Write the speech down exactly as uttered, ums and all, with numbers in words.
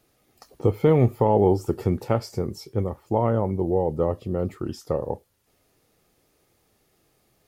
The film follows the contestants in a fly-on-the-wall documentary style.